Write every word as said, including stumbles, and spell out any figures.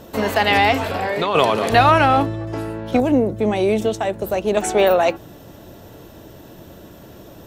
In the centre, eh? Sorry. No, no, no. No, no. He wouldn't be my usual type because like he looks real like